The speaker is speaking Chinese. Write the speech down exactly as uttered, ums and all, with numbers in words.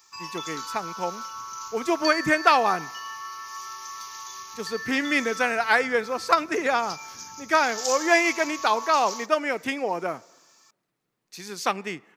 你就可以畅通，我们就不会一天到晚就是拼命的在那里哀怨说：上帝啊，你看我愿意跟你祷告，你都没有听我的。其实上帝